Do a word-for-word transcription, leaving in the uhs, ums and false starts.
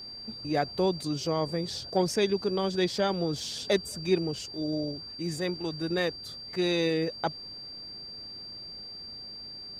e a todos os jovens, o conselho que nós deixamos é de seguirmos o exemplo de Neto, que a